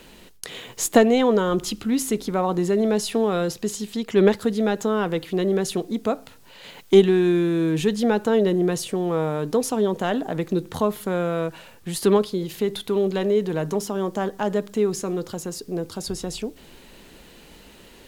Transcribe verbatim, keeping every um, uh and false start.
Cette année, on a un petit plus, c'est qu'il va y avoir des animations euh, spécifiques le mercredi matin avec une animation hip-hop et le jeudi matin, une animation euh, danse orientale avec notre prof euh, justement qui fait tout au long de l'année de la danse orientale adaptée au sein de notre, asso- notre association.